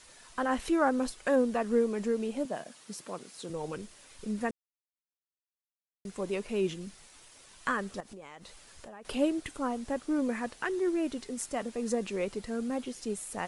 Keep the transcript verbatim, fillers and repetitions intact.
"And I fear I must own that rumour drew me hither," responded Sir Norman, inventing for the occasion. "And let me add, that I came to find that rumour had underrated instead of exaggerated her Majesty's sad